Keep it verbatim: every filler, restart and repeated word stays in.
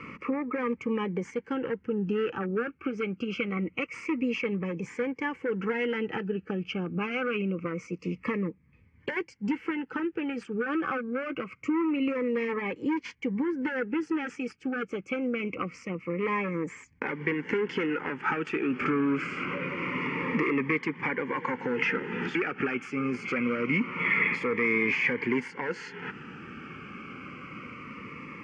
programmed to mark the second Open Day award presentation and exhibition by the Center for Dryland Agriculture, Bayero University, Kano. Eight different companies won an award of two million naira each to boost their businesses towards attainment of self-reliance. I've been thinking of how to improve the innovative part of aquaculture. We applied since January, so they shortlisted us.